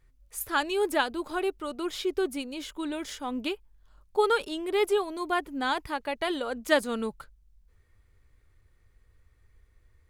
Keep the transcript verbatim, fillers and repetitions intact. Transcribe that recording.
স্থানীয় জাদুঘরে প্রদর্শিত জিনিসগুলোর সঙ্গে কোনও ইংরেজি অনুবাদ না থাকাটা লজ্জাজনক।